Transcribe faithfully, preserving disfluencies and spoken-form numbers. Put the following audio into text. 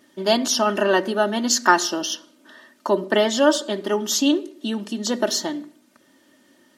Els pendents són relativament escassos, compresos entre un cinc i un quinze per cent.